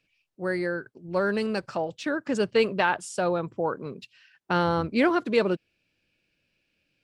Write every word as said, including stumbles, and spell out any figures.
where you're learning the culture. Cause I think that's so important. Um, you don't have to be able to